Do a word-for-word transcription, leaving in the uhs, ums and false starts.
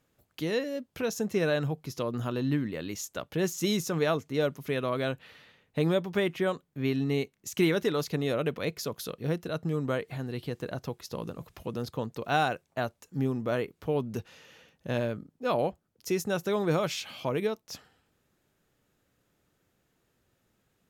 och eh, presentera en Hockeystaden Halleluja-lista, precis som vi alltid gör på fredagar. Häng med på Patreon. Vill ni skriva till oss kan ni göra det på X också. Jag heter att Mjornberg, Henrik heter att Hockeystaden och poddens konto är att Mjornberg podd. Eh, ja, tills nästa gång vi hörs. Ha det gött!